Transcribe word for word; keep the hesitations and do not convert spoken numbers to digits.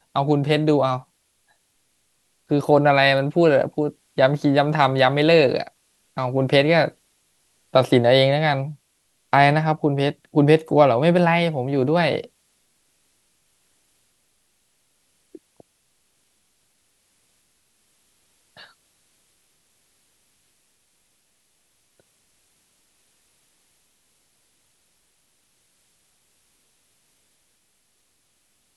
เอาคุณเพชรดูเอาคือคนอะไรมันพูดอะพูดย้ำคิดย้ำทำย้ำไม่เลิกอ่ะเอาคุณเพชรก็ตัดสินเอาเองแล้วกันไปนะครับคุณเพชรคุณเพชรกลัวเหรอไม่เป็นไรผมอยู่ด้วย